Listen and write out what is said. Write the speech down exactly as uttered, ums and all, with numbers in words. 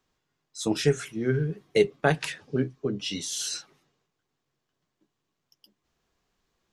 Son chef-lieu est Pac-Ruhojis.